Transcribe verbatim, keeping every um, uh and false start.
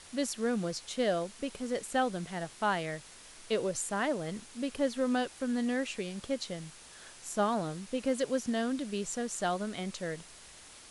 This room was chill because it seldom had a fire. It was silent because remote from the nursery and kitchen. Solemn because it was known to be so seldom entered.